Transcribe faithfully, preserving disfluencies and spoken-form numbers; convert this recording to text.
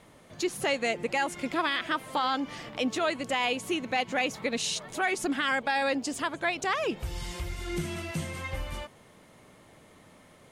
Just so that the girls can come out, have fun, enjoy the day, see the bed race. We're going to sh- throw some Haribo and just have a great day.